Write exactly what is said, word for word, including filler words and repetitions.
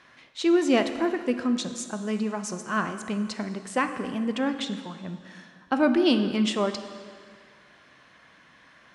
She was yet perfectly conscious of Lady Russell's eyes being turned exactly in the direction for him, of her being, in short,